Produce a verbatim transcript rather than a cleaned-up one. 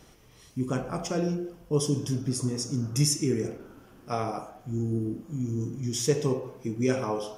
You can actually also do business in this area. Uh, you, you, you set up a warehouse